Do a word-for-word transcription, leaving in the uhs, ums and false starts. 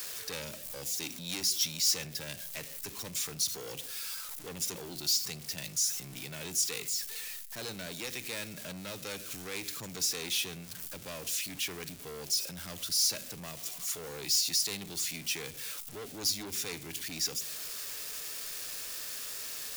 of the E S G Center at the Conference Board, one of the oldest think tanks in the United States. Helena, yet again, another great conversation about future-ready boards and how to set them up for a sustainable future. What was your favorite piece of